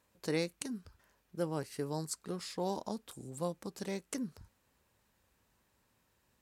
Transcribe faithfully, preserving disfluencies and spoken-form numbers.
treken. Det var ikke vanskelig å se at hun var på treken.